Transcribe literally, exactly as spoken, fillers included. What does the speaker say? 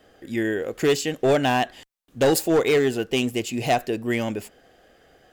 you're a Christian or not. Those four areas are things that you have to agree on before